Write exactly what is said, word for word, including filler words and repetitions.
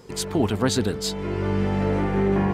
its port of residence.